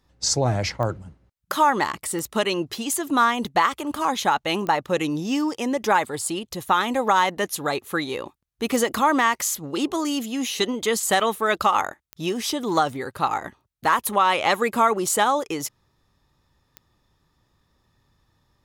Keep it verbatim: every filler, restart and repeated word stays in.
slash Hartman. CarMax is putting peace of mind back in car shopping by putting you in the driver's seat to find a ride that's right for you. Because at CarMax, we believe you shouldn't just settle for a car. You should love your car. That's why every car we sell is